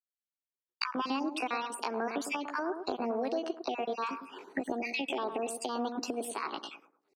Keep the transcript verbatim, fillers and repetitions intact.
A man drives a motorcycle in a wooded area with another driver standing to the side.